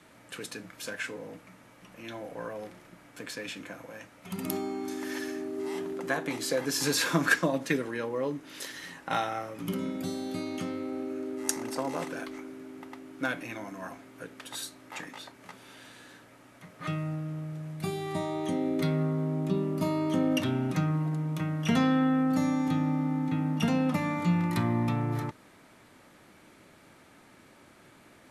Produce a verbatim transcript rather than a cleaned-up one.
twisted sexual, anal, oral fixation kind of way. But that being said, this is a song called To the Real World. Um, it's all about that. Not anal and oral, but just dreams.